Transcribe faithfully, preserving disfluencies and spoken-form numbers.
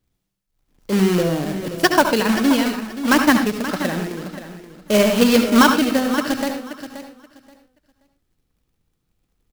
الثقة في العملية ما كان في ثقة في العملية، هي ما بتبدأ ثقتك